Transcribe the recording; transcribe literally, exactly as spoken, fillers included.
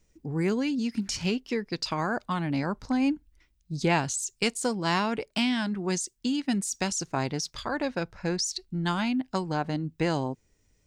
Really? You can take your guitar on an airplane? Yes, it's allowed and was even specified as part of a post nine eleven bill.